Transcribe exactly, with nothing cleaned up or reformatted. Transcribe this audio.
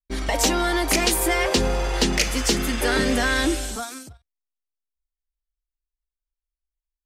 Bet you wanna taste it, bet you çıktı dön dön.